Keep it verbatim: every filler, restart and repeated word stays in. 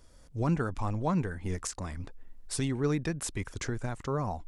"Wonder upon wonder!" he exclaimed. "So you really did speak the truth after all."